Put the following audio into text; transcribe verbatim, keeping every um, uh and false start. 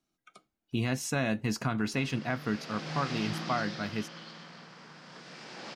He has said his conservation efforts are partly inspired by his